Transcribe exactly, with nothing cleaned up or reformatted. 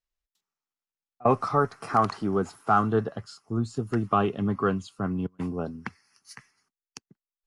Elkhart County was founded exclusively by immigrants from New England.